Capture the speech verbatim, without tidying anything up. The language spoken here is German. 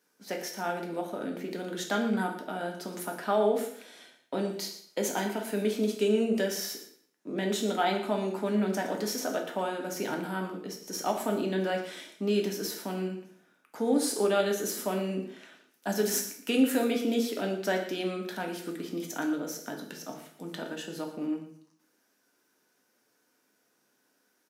sechs Tage die Woche irgendwie drin gestanden habe äh, zum Verkauf und es einfach für mich nicht ging, dass Menschen reinkommen, Kunden und sagen, oh, das ist aber toll, was Sie anhaben, ist das auch von Ihnen? Und dann sage ich, nee, das ist von Kurs oder das ist von, also das ging für mich nicht und seitdem trage ich wirklich nichts anderes, also bis auf Unterwäsche, Socken.